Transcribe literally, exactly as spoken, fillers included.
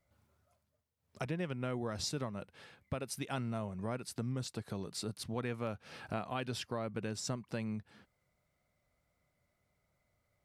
I don't even know where I sit on it, but it's the unknown, right? It's the mystical. It's it's whatever uh, I describe it as something